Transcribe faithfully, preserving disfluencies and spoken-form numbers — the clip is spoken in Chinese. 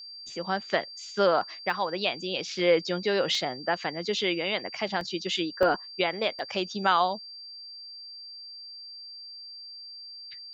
喜欢粉色，然后我的眼睛也是炯炯有神的，反正就是远远的看上去就是一个圆脸的 Kitty 猫。